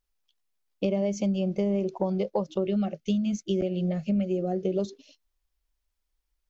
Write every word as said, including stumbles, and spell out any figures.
Era descendiente del conde Osorio Martínez y del linaje medieval de los